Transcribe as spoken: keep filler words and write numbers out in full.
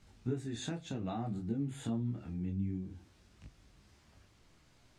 This is such a large dim sum menu.